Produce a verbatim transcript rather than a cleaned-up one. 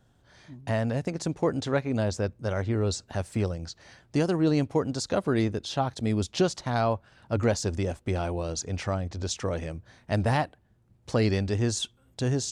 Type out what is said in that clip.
Mm-hmm. And I think it's important to recognize that, that our heroes have feelings. The other really important discovery that shocked me was just how aggressive the F B I was in trying to destroy him. And that played into his, to his